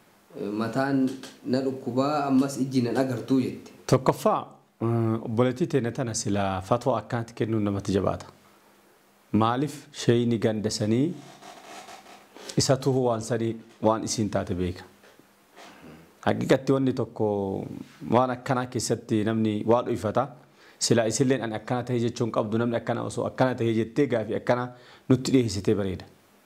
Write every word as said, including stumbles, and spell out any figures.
mataan na dhukkuba ammas ijjinan agartuu jette. Tokkoffaa obboleettii teenya tana sila fatwa akkanatti kennuun namatti jabaata. Maaliif shayni gandasanii isatu waan sanii waan isiin taate beeka. Haqiqatti wanni tokko waan akkanaa keessatti namni waan dhuifata sila isilleen an akkana ta'e jechuun qabdu namni akkana osoo akkana ta'e jettee gaafi akkana nutti dhiyeessitee bareeda.